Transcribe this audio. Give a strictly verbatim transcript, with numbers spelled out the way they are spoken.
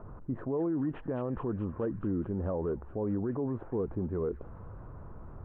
He slowly reached down towards his right boot and held it, while he wriggled his foot into it.